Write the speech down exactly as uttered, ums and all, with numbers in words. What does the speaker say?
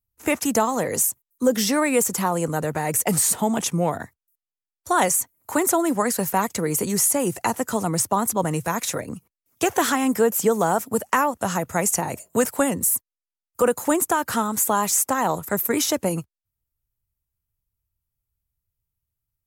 fifty dollars, luxurious Italian leather bags, and so much more. Plus, Quince only works with factories that use safe, ethical, and responsible manufacturing. Get the high-end goods you'll love without the high price tag with Quince. Go to quince.com slash style for free shipping.